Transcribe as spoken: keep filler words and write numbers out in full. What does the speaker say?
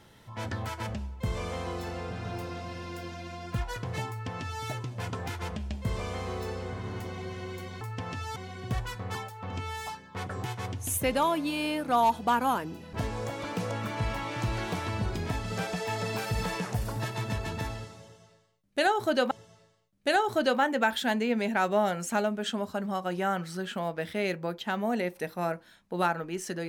صدای راهبران. به نام خداوند به نام خداوند بخشنده مهربان. سلام به شما خانم ها آقایان، روز شما بخیر. با کمال افتخار با برنامه صدای